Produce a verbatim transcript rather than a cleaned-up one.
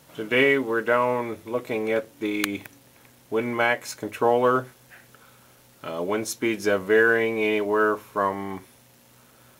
Today we're down looking at the WinMax controller. Uh, wind speeds are varying anywhere from